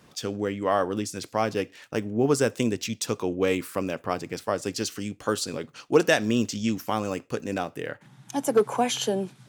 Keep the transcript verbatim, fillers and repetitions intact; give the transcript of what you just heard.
to where you are releasing this project, like what was that thing that you took away from that project as far as like just for you personally? Like what did that mean to you finally like putting it out there? That's a good question.